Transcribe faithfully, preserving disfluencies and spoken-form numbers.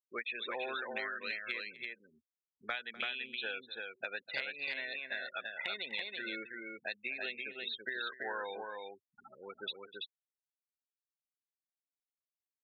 which is which ordinarily hidden, hidden by the by means, means of, of, of attaining it, uh, obtaining it through, through a dealing with the spirit world, uh, with this, with this